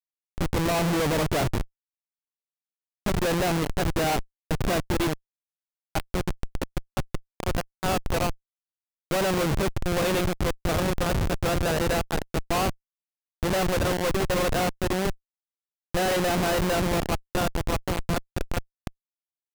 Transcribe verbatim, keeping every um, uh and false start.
الله وبركاته. الحمد لله حمد الشاكرين وله الحكم وإليه ترجعون. وأشهد أن لا إله إلا الله إله الأولين والآخرين لا إله إلا هو الرحمن الرحيم